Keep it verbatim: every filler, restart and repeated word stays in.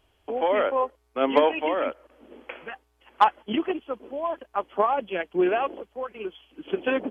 for people, it. Then vote for it. Uh, you can support a project without supporting the specific